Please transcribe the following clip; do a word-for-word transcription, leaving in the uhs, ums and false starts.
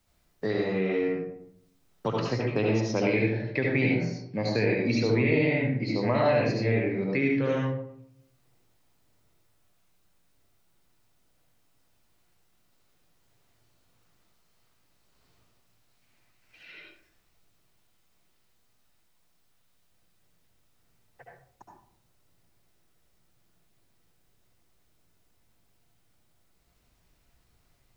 eh, porque sé que querías salir. ¿Qué opinas? No sé, ¿hizo bien? ¿Hizo mal el señor Bigotito?